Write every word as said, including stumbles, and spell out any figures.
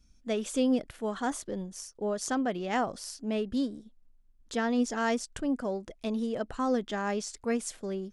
They sing it for husbands or somebody else, maybe. Johnny's eyes twinkled and he apologized gracefully.